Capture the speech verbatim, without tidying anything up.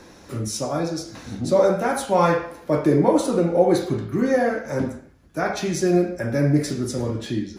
different sizes. Mm-hmm. So, and that's why, but they, most of them always put Gruyere and that cheese in it and then mix it with some other cheese.